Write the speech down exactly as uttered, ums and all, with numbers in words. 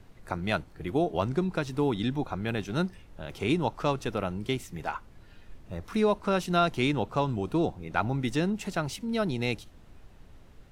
감면, 그리고 원금까지도 일부 감면해주는 개인 워크아웃 제도라는 게 있습니다. 프리워크아웃이나 개인 워크아웃 모두 남은 빚은 최장 십 년 이내